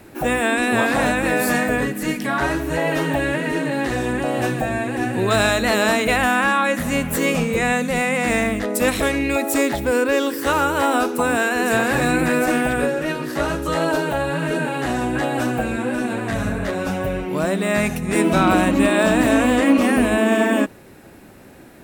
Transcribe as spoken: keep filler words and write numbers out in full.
وحذبتك عذاب ولا يا عزتي يا ليل تحن وتجبر الخاطر ولا اكذب علينا.